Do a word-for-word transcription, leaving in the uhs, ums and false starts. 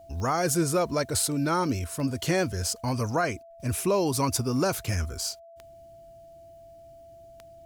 rises up like a tsunami from the canvas on the right and flows onto the left canvas.